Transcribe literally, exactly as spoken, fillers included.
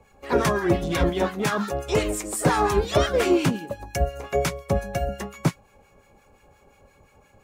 Orange, yum, yum, yum. It's so yummy!